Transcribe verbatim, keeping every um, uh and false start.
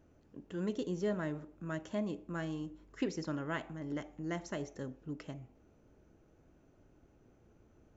to make it easier my my can i~ my crisps is on the right my le~ left side is the blue can